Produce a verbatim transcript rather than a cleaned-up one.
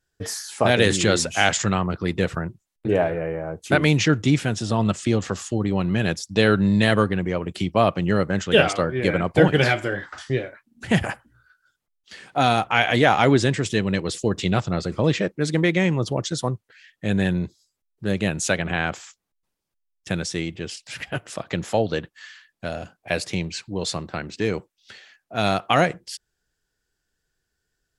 It's that is huge. Just astronomically different. Yeah, yeah, yeah. Jeez. That means your defense is on the field for forty-one minutes. They're never going to be able to keep up, and you're eventually yeah, going to start yeah. giving up They're points. They're going to have their yeah, yeah. Uh, I yeah, I was interested when it was fourteen nothing. I was like, holy shit, this is gonna be a game. Let's watch this one. And then again, second half, Tennessee just got fucking folded, uh, as teams will sometimes do. Uh, all right.